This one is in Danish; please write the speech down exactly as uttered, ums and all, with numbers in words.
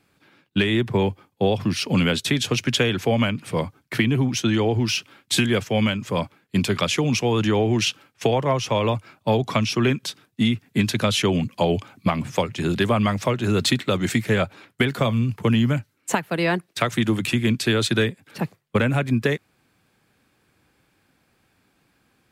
læge på Aarhus Universitetshospital, formand for Kvindehuset i Aarhus, tidligere formand for Integrationsrådet i Aarhus, foredragsholder og konsulent i integration og mangfoldighed. Det var en mangfoldighed af titler, vi fik her. Velkommen, Purnima. Tak for det, Jørgen. Tak fordi du vil kigge ind til os i dag. Tak. Hvordan har din dag